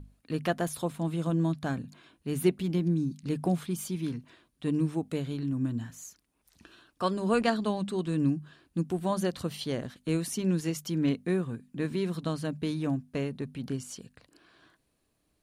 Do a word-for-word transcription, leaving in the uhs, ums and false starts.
les catastrophes environnementales, les épidémies, les conflits civils, de nouveaux périls nous menacent. Quand nous regardons autour de nous, nous pouvons être fiers et aussi nous estimer heureux de vivre dans un pays en paix depuis des siècles.